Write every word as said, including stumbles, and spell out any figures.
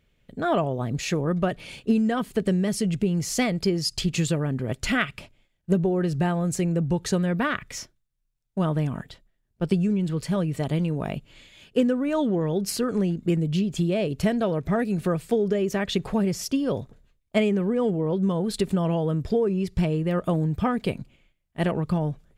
Not all, I'm sure, but enough that the message being sent is teachers are under attack. The board is balancing the books on their backs. Well, they aren't, but the unions will tell you that anyway. In the real world, certainly in the G T A, ten dollars parking for a full day is actually quite a steal. And in the real world, most, if not all, employees pay their own parking. I don't recall